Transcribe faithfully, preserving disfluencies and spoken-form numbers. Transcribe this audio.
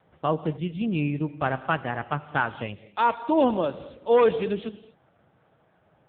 Falta de dinheiro para pagar a passagem. Há turmas hoje no Instituto